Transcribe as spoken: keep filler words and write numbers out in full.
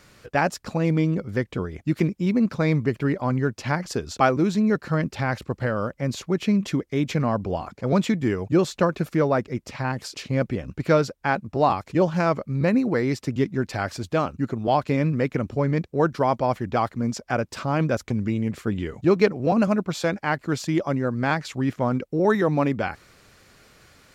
That's claiming victory. You can even claim victory on your taxes by losing your current tax preparer and switching to H and R Block. And once you do, you'll start to feel like a tax champion, because at Block, you'll have many ways to get your taxes done. You can walk in, make an appointment, or drop off your documents at a time that's convenient for you. You'll get one hundred percent accuracy on your max refund or your money back.